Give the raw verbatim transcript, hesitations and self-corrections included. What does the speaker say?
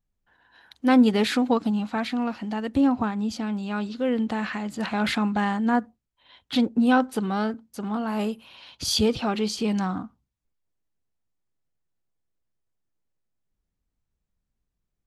那你的生活肯定发生了很大的变化。你想，你要一个人带孩子，还要上班，那这你要怎么怎么来协调这些呢？